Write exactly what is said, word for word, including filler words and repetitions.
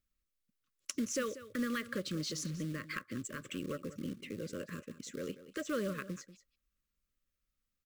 And so, and then life coaching is just something that happens after you work with me through those other half of these, really. That's really what happens.